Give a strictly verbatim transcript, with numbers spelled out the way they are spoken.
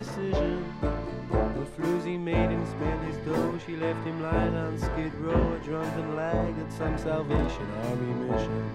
decision. With floozy made him spend his dough. She left him lying on Skid Row, a drunken lag at some Salvation Army mission.